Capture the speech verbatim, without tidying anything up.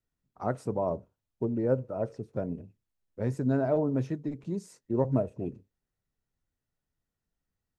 عكس بعض، كل يد عكس الثانيه، بحيث ان انا اول ما اشد الكيس يروح مقفول.